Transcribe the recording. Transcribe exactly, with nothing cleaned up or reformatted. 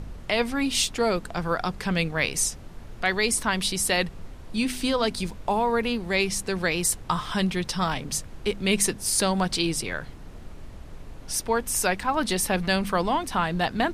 every stroke of her upcoming race. By race time, she said, "You feel like you've already raced the race a hundred times. It makes it so much easier." Sports psychologists have known for a long time that mental